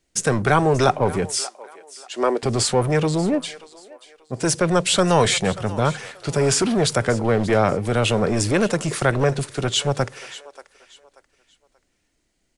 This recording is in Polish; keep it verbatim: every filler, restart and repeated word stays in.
Jestem bramą dla owiec. Czy mamy to dosłownie rozumieć? No to jest pewna przenośnia, prawda? Tutaj jest również taka głębia wyrażona. Jest wiele takich fragmentów, które trzeba tak